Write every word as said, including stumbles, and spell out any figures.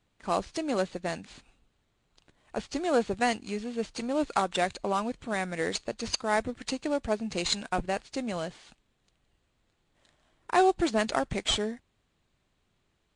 called stimulus events. A stimulus event uses a stimulus object along with parameters that describe a particular presentation of that stimulus. I will present our picture